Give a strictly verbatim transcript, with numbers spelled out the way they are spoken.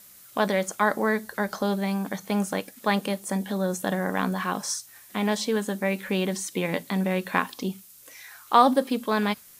whether it's artwork or clothing or things like blankets and pillows that are around the house. I know she was a very creative spirit and very crafty. All of the people in my